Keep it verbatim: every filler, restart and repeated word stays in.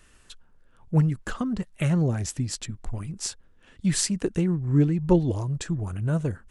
When you come to analyze these two points, you see that they really belong to one another.